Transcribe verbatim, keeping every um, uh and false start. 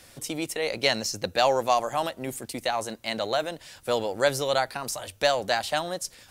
T V today. Again, this is the Bell Revolver helmet, new for two thousand eleven, available at revzilla dot com slash bell dash helmets.